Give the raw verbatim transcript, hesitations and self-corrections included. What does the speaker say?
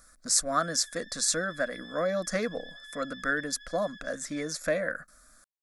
The swan is fit to serve at a royal table, for the bird is plump as he is fair.